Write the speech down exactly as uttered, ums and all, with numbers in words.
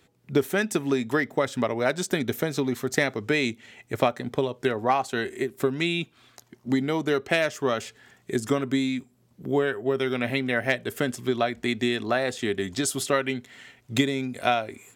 Defensively, great question, by the way. I just think defensively for Tampa Bay, if I can pull up their roster, it for me, we know their pass rush is going to be where where they're going to hang their hat defensively like they did last year. They just were starting getting uh,